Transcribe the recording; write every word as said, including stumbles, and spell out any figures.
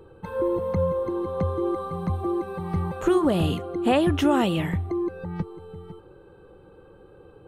ProWave Hair Dryer.